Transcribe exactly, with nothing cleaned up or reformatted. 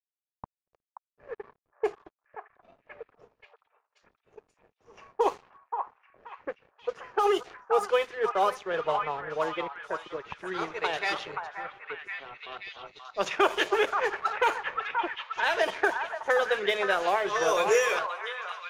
Tell me what's going through your thoughts right about now. I mean, while you're getting prepared for like three plant fishing. I haven't heard of them getting that large, though. Oh, yeah.